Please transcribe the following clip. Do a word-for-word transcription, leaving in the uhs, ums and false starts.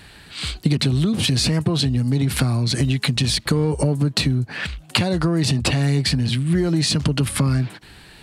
You get your loops, your samples, and your MIDI files, and you can just go over to categories and tags, and it's really simple to find.